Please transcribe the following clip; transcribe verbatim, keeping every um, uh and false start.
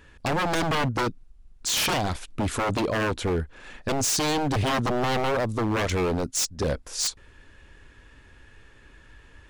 I remembered the shaft before the altar, and seemed to hear the murmur of the water in its depths.